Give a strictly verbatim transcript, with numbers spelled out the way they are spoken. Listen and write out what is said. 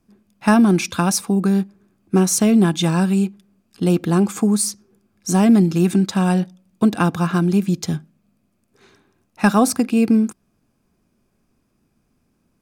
Hermann Straßvogel, Marcel Nadjari, Leib Langfuß, Salmen Leventhal und Abraham Levite. Herausgegeben